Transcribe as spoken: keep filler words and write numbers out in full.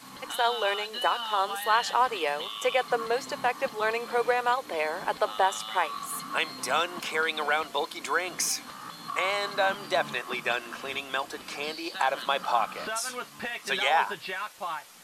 excellearning.com slash audio to get the most effective learning program out there at the best price. I'm done carrying around bulky drinks. And I'm definitely done cleaning melted candy out of my pockets. Seven with picked, so yeah, with the jackpot.